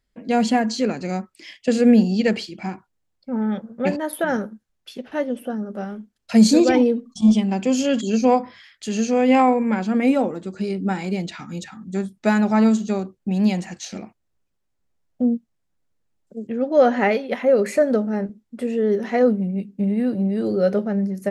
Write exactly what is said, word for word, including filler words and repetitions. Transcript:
要夏季了，这个这是米易的枇杷，嗯，那那算了，琵琶就算了吧。很新鲜，很就万一新鲜的，就是只是说只是说要马上没有了，就可以买一点尝一尝，就不然的话就是就明年才吃了。嗯，如果还还有剩的话，就是还有余余余额的话，那就再